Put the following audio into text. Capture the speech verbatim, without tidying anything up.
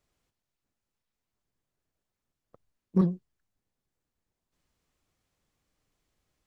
문,